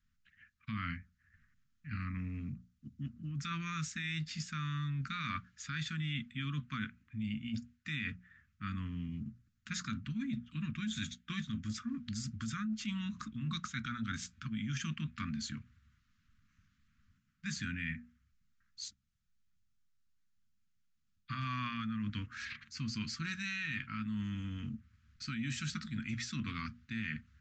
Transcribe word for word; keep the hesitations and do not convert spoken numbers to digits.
はい。あの、お小沢誠一さんが最初にヨーロッパに行って、あの、確かドイツ、ドイツで、ドイツのブザン、ブザンチン音楽祭かなんかです。多分優勝取ったんですよ。ですよね。ああ、なるほど。そうそう。それで、あの、そう優勝した時のエピソードがあって、